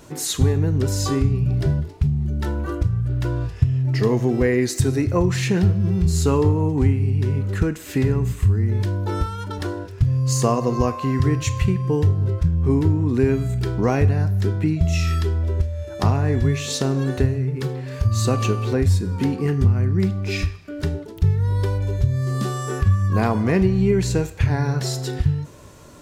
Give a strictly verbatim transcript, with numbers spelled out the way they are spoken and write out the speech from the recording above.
and swim in the sea. Drove a ways to the ocean so we could feel free. Saw the lucky rich people who lived right at the beach. I wish someday such a place would be in my reach. Now many years have passed